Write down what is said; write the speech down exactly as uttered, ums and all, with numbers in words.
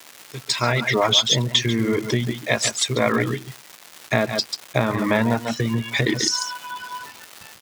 The tide rushed into the estuary at a menacing pace.